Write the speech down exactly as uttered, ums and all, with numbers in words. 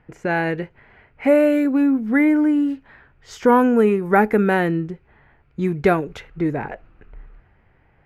said, hey, we really strongly recommend you don't do that.